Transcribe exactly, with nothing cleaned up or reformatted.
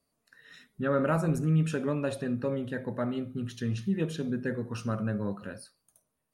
"Miałem razem z nimi przeglądać ten tomik jako pamiętnik szczęśliwie przebytego koszmarnego okresu."